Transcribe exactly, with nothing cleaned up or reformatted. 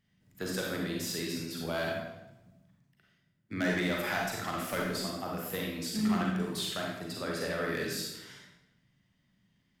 there's definitely been seasons where maybe I've had to kind of focus on other things to mm-hmm. kind of build strength into those areas.